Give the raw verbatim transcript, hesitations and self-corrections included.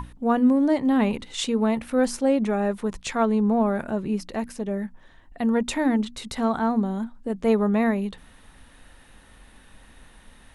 One moonlit night she went for a sleigh drive with Charlie Moore of East Exeter, and returned to tell Alma that they were married.